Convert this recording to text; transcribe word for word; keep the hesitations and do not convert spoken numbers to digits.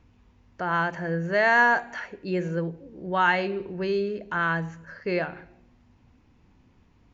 but that is why we are here.